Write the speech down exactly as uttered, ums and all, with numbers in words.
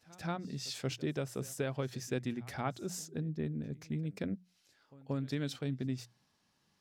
haben. Ich verstehe, dass das sehr häufig sehr delikat ist in den äh, Kliniken und dementsprechend bin ich